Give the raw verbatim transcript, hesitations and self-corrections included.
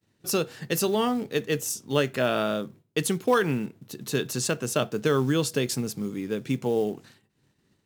It's a it's a long it, it's like uh it's important to, to to set this up that there are real stakes in this movie that people